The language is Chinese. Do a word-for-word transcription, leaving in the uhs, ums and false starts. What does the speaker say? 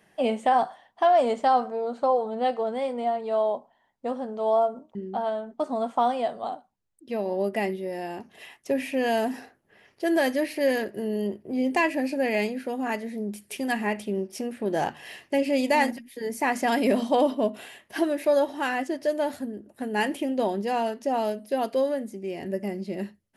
也像他们也像，比如说我们在国内那样有有很多嗯。嗯不同的方言嘛。有，我感觉就是真的就是嗯，你大城市的人一说话，就是你听的还挺清楚的，但是一旦就嗯，是下乡以后，他们说的话就真的很很难听懂，就要就要就要多问几遍的感觉。